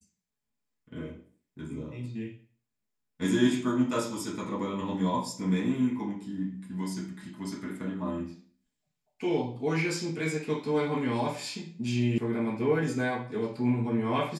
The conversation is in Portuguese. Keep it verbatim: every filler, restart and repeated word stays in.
É, exato. Mas eu ia te perguntar se você está trabalhando home office também, como que, que você, o que que você prefere mais? Tô. Hoje essa empresa que eu tô é home office de programadores, né? Eu atuo no home office.